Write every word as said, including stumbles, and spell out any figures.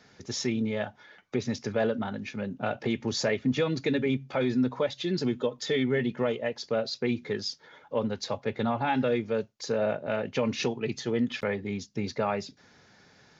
the senior business development management uh, people safe. And John's going to be posing the questions. And we've got two really great expert speakers on the topic. And I'll hand over to uh, John shortly to intro these these guys.